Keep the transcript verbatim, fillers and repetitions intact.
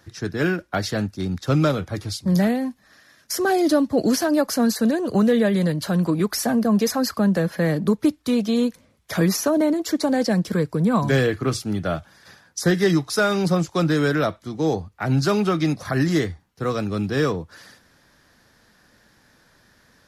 개최될 아시안게임 전망을 밝혔습니다. 네. 스마일 점프 우상혁 선수는 오늘 열리는 전국 육상경기 선수권 대회 높이뛰기 결선에는 출전하지 않기로 했군요. 네, 그렇습니다. 세계 육상 선수권 대회를 앞두고 안정적인 관리에 들어간 건데요.